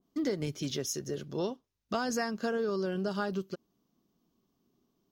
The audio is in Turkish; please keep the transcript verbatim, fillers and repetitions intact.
de neticesidir bu. Bazen karayollarında haydutlar